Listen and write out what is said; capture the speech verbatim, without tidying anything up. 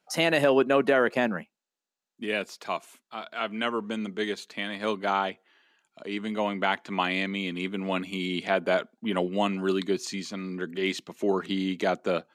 Tannehill with no Derrick Henry. Yeah, it's tough. I, I've never been the biggest Tannehill guy, uh, even going back to Miami, and even when he had that, you know, one really good season under Gase before he got the